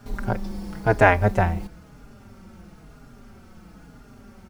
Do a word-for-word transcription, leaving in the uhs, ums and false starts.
เข้าใจเข้าใจ